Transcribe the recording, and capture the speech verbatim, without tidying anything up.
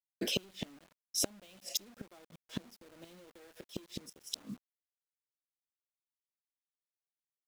verification. Some banks do provide merchants with a manual verification system.